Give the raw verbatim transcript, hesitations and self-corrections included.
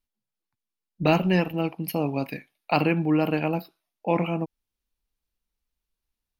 Barne ernalkuntza daukate, arren bular-hegalak organo guztiak.